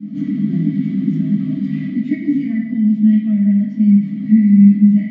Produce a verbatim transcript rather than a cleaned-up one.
The trip to Sierra Call was made by a relative who was at